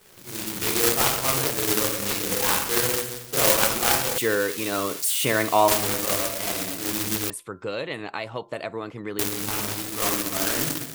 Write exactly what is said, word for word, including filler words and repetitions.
video platform and then we will communicate it after. So I'm glad that you're, you know, sharing all of your book and using this for good. And I hope that everyone can really grow and learn.